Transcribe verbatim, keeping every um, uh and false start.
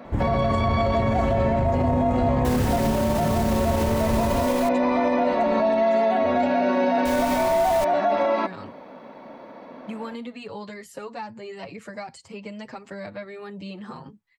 You wanted to be older so badly that you forgot to take in the comfort of everyone being home.